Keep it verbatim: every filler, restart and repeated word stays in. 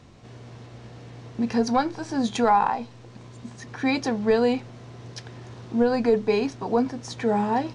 because once this is dry, it creates a really, really good base, but once it's dry,